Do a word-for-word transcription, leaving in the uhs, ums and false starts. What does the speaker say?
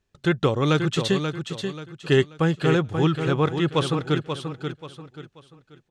ମତେ ଡର ଲାଗୁଚି ଯେ କେକ୍ ପାଇଁ କାଳେ ଭୁଲ୍ ଫ୍ଲେଭରଟିଏ ପସନ୍ଦ କରି ପସନ୍ଦ କରି ପସନ୍ଦ କରି ପସନ୍ଦ କରି ପସନ୍ଦ କରି